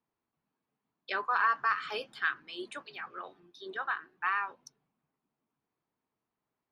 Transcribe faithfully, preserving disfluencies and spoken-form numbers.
有個亞伯喺潭尾竹油路唔見左個銀包